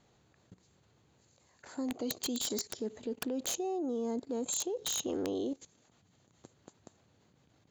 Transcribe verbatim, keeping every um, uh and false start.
фантастические приключения для всей семьи